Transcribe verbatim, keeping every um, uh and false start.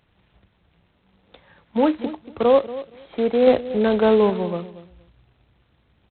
Мультик про сиреноголового.